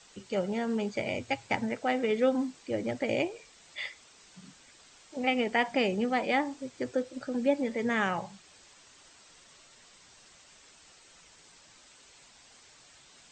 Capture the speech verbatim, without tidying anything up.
kiểu như mình sẽ chắc chắn sẽ quay về room kiểu như thế. Nghe người ta kể như vậy á, chứ tôi cũng không biết như thế nào.